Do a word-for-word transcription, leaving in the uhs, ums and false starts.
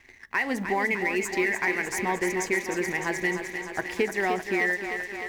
I was born and raised here. I run a small business here, so does my husband. Our kids are all here.